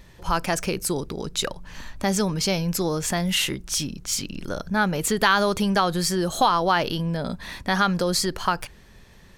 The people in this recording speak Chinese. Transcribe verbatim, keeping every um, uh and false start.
podcast 可以做多久，但是我们现在已经做了三十几集了。那每次大家都听到就是话外音呢，但他们都是 podcast